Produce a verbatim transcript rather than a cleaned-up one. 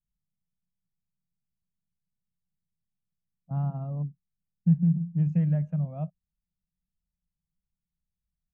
हाँ, वो फिर से इलेक्शन होगा।